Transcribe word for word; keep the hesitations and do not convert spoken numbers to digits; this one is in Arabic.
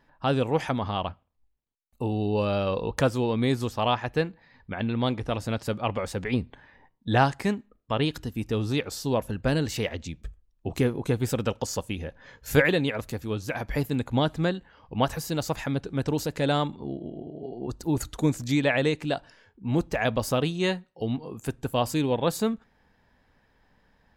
هذه الروحة مهارة. وكازو أميزو صراحة مع أن المانجا ترى سنة أربعة وسبعين، لكن طريقته في توزيع الصور في البانل شيء عجيب، وكيف وكيف يسرد القصة فيها فعلا يعرف كيف يوزعها بحيث أنك ما تمل وما تحس أن صفحة متروسة كلام وتكون ثقيلة عليك، لا، متعة بصرية في التفاصيل والرسم.